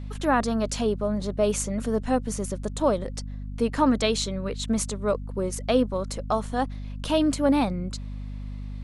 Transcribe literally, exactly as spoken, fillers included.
After adding a table and a basin for the purposes of the toilet, the accommodation which Mister Rook was able to offer came to an end.